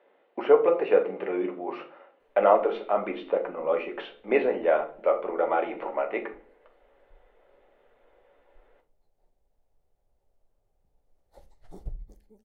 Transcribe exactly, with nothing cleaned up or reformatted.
Us heu plantejat introduir-vos en altres àmbits tecnològics més enllà del programari informàtic?